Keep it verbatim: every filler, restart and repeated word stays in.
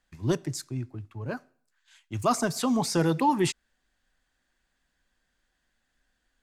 липецької культури. І, власне, в цьому середовищі